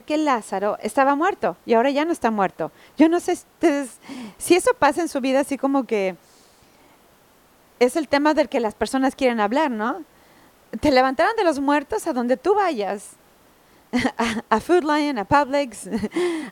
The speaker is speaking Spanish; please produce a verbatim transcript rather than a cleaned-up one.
que Lázaro estaba muerto y ahora ya no está muerto. Yo no sé ustedes, si eso pasa en su vida, así como que es el tema del que las personas quieren hablar, ¿no? Te levantaron de los muertos a donde tú vayas. A, a Food Lion, a Publix,